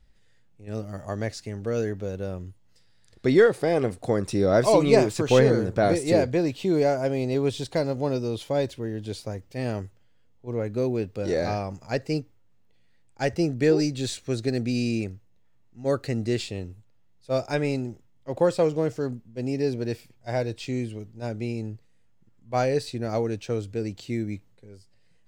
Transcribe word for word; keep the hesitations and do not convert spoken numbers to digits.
you know, our, our Mexican brother. But um, but you're a fan of Quarantillo. I've oh, seen yeah, you support sure. him in the past. B- yeah, too. Billy Q. I, I mean, it was just kind of one of those fights where you're just like, damn, what do I go with? But yeah. um, I think, I think Billy just was going to be more conditioned. So I mean, of course, I was going for Benitez, but if I had to choose with not being biased, you know, I would have chose Billy Q because